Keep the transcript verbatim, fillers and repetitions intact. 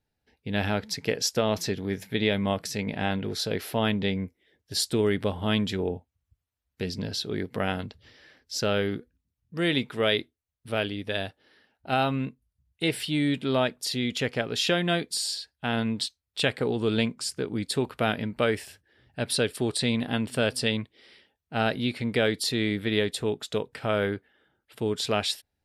you know, how to get started with video marketing and also finding the story behind your business or your brand. So really great value there. Um, if you'd like to check out the show notes and check out all the links that we talk about in both episode fourteen and thirteen, uh, you can go to videotalks dot co forward slash